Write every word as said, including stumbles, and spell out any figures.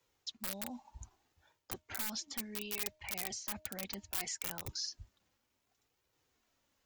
Small, the posterior pair separated by scales.